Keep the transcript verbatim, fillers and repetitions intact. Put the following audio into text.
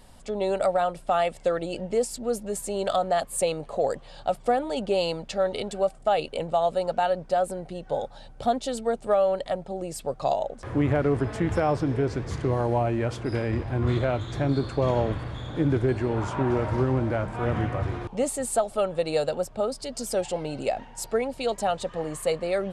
Afternoon around five thirty, this was the scene on that same court. A friendly game turned into a fight involving about a dozen people. Punches were thrown and police were called. We had over two thousand visits to R Y yesterday, and we have ten to twelve individuals who have ruined that for everybody. This is cell phone video that was posted to social media. Springfield Township Police say they are